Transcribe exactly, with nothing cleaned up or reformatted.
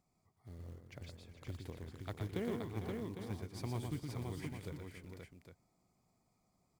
часть криптовалюты. А криптовалюта, кстати, это сама суть, сама суть, в общем-то.